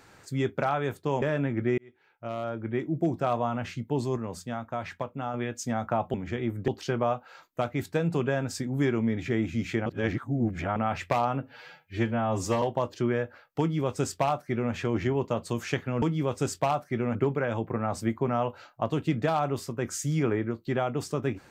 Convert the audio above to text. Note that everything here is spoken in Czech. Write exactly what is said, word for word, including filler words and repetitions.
je právě v tom den, kdy, kdy upoutává naší pozornost nějaká špatná věc, nějaká pom, že i v potřeba, tak i v tento den si uvědomit, že Ježíš je na hřichů, že náš Pán, že nás zaopatřuje, podívat se zpátky do našeho života, co všechno, podívat se zpátky do dobrého pro nás vykonal, a to ti dá dostatek síly, ti dá dostatek